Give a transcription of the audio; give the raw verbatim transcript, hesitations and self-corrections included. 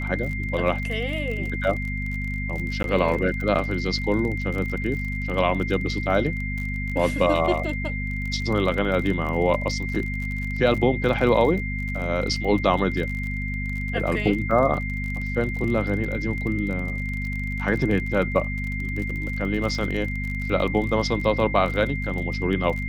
حاجة وأنا رايح اوكي البتاع، أقوم مشغّل امم العربية كده، قافل الإزاز كلّه ومشغّل التكييف، مشغّل عمرو دياب بصوت عالي، واقعد بقى خصوصًا الأغاني القديمة، هو أصلًا في في ألبوم كده حلو أوي آآ اسمه Old عمرو دياب، الألبوم اوكي ده حرفيًا كل أغانيه القديمة، كل الحاجات الهيتات بقى، م كان ليه مثلًا إيه، في الألبوم ده مثلًا تلات، أربع أغاني كانوا مشهورين أوي.